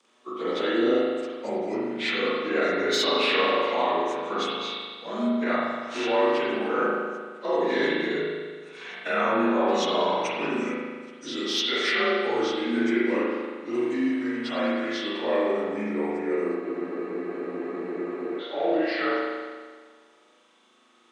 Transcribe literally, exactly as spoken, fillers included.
Or did I tell you that? Oh, wouldn't sure. Yeah, and his son shot Chicago for Christmas. What? Yeah. He wanted you to wear it? Oh, yeah, he did. And I remember I was, uh, wait a minute. Is it a stiff shirt or is it a knit, like, little itty bitty tiny piece of plywood and weave it all together? It's all these shirts.